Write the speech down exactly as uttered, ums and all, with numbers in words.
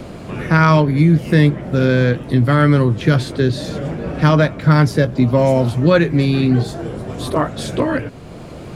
how you think the environmental justice, how that concept evolves, what it means. Start, start.